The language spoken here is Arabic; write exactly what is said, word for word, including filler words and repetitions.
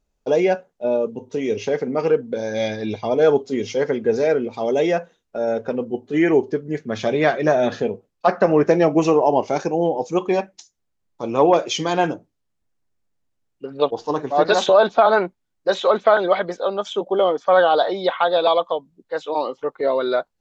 حواليا آه، بتطير، شايف المغرب آه، اللي حواليا بتطير، شايف الجزائر اللي حواليا آه، كانت بتطير وبتبني في مشاريع الى اخره، حتى موريتانيا وجزر القمر في اخر امم افريقيا. فاللي هو اشمعنى انا؟ بالظبط. وصل لك ما هو ده الفكره؟ السؤال فعلا، ده السؤال فعلا الواحد بيسأله نفسه كل ما بيتفرج على اي حاجه لها علاقه بكاس امم افريقيا، ولا